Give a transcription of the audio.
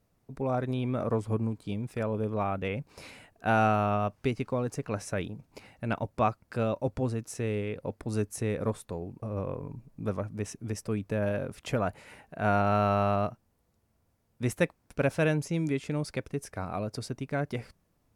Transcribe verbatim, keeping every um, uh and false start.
populárním rozhodnutím Fialovy vlády pětikoalice klesají. Naopak opozici, opozici rostou. Vy, vy stojíte v čele. Vy jste k preferencím většinou skeptická, ale co se týká těch